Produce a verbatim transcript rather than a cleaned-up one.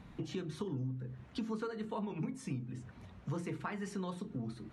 absoluta, que funciona de forma muito simples. Você faz esse nosso curso,